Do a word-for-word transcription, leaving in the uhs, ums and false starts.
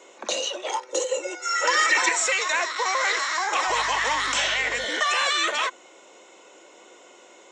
Did you see that, boy? Oh, man!